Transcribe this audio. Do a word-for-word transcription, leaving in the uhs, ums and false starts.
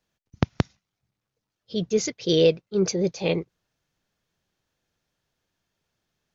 He disappeared into the tent.